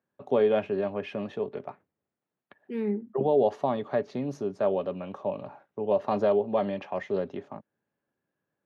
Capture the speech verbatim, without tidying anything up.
过一段时间会生锈，对吧？嗯如果我放一块金子在我的门口呢？如果放在我外面潮湿的地方，